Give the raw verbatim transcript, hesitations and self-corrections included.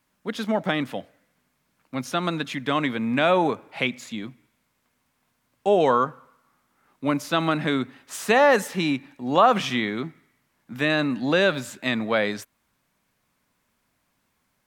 Which is more painful? When someone that you don't even know hates you, or when someone who says he loves you then lives in ways